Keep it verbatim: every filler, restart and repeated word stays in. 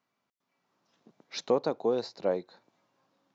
что такое страйк